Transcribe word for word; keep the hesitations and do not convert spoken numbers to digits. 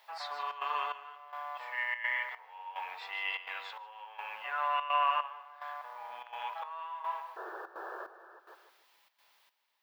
此曲同心颂扬古高。